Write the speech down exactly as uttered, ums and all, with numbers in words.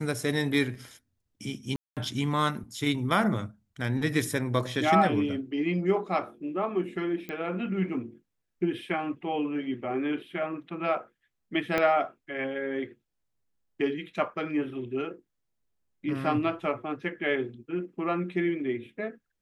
aslında senin bir inanç, iman şeyin var mı? Yani nedir senin bakış açın, Ya ne burada? e, benim yok aslında ama şöyle şeyler de duydum. Hristiyanlıkta olduğu gibi. Hani Hristiyanlıkta da mesela e, belli kitapların yazıldığı, Hmm. insanlar tarafından tekrar yazıldığı, Kur'an-ı Kerim'de işte